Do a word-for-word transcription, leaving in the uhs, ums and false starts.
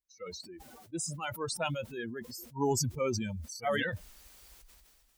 This is my first time at the Rick Rules Symposium. So How are you?